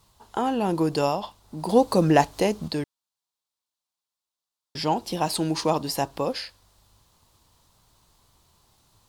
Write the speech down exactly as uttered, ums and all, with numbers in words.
un lingot d'or gros comme la tête de Jean tira son mouchoir de sa poche